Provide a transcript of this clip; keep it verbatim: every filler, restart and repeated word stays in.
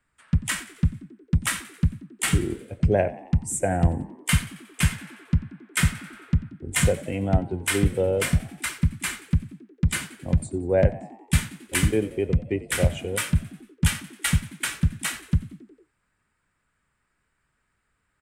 to a clap sound. We'll set the amount of reverb, not too wet, a little bit of bit crusher.